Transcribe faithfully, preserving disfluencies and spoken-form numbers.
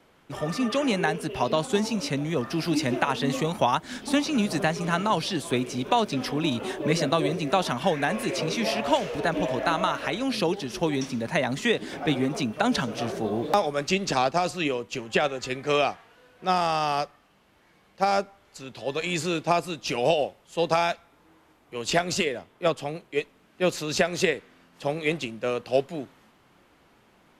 洪姓中年男子跑到孙姓前女友住处前大声喧哗，孙姓女子担心他闹事，随即报警处理。没想到远警到场后，男子情绪失控，不但破口大骂，还用手指戳远警的太阳穴，被远警当场制服。那我们经查，他是有酒驾的前科啊。那他指头的意思，他是酒后说他有枪械了，要从远要持枪械从远警的头部